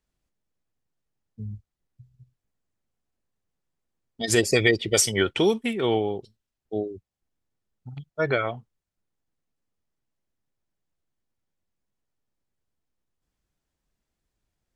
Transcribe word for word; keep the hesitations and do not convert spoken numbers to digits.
Mas aí você vê, tipo assim, YouTube ou, ou... Legal.